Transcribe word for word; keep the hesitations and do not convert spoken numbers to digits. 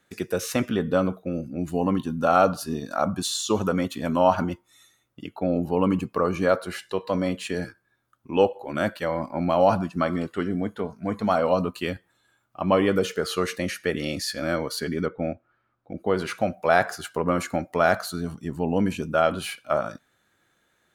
que está sempre lidando com um volume de dados absurdamente enorme e com um volume de projetos totalmente louco, né? Que é uma ordem de magnitude muito, muito maior do que a maioria das pessoas tem experiência, né? Você lida com, com coisas complexas, problemas complexos e, e volumes de dados uh,